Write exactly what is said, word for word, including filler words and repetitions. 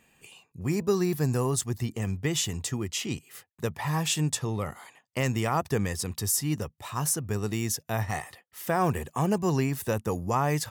We believe in those with the ambition to achieve, the passion to learn, and the optimism to see the possibilities ahead. Founded on a belief that the wise